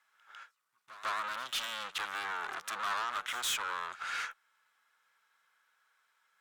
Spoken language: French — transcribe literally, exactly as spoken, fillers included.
par un ami qui, qui avait été marié, on a appuyé sur... Euh,